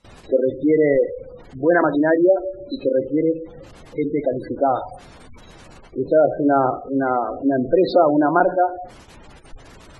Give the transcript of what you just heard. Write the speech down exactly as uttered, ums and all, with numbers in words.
que requiere buena maquinaria y que requiere gente calificada. Esta es una, una, una empresa, una marca